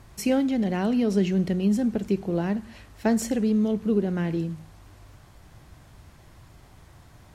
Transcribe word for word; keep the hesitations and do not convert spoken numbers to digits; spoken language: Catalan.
L'administració en general i els ajuntaments en particular fan servir molt programari.